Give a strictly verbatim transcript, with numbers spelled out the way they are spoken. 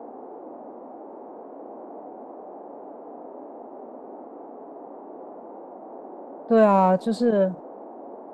对啊，就是